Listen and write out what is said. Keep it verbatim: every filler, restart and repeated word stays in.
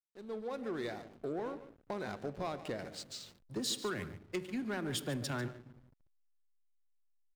in the Wondery app or on Apple Podcasts. This spring, if you'd rather spend time